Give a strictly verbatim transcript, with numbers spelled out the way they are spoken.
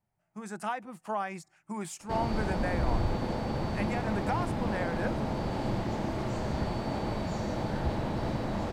who is a type of Christ who is stronger than they are. And yet in the gospel narrative,